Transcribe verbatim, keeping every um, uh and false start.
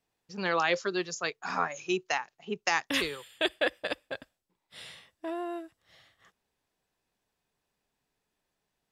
in their life where they're just like, oh, I hate that. I hate that too. uh,